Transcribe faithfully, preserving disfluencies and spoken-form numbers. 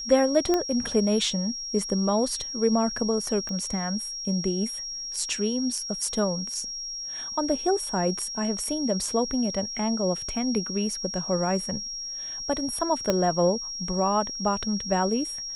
Their little inclination is the most remarkable circumstance in these streams of stones. On the hillsides I have seen them sloping at an angle of ten degrees with the horizon, but in some of the level, broad-bottomed valleys,